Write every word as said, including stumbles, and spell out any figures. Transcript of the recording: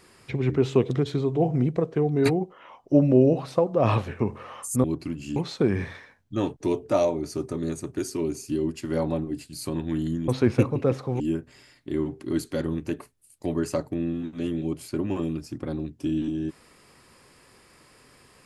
Tipo de pessoa que precisa dormir para ter o meu humor saudável. Não Outro dia. você. Não, total, eu sou também essa pessoa. Se eu tiver uma noite de sono ruim Não sei se acontece com no dia, eu, eu espero não ter que conversar com nenhum outro ser humano, assim, para não ter